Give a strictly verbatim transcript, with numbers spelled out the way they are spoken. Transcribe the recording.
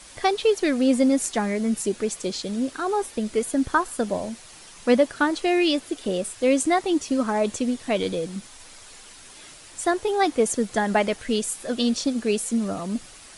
Countries where reason is stronger than superstition, we almost think this impossible. Where the contrary is the case, there is nothing too hard to be credited. Something like this was done by the priests of ancient Greece and Rome,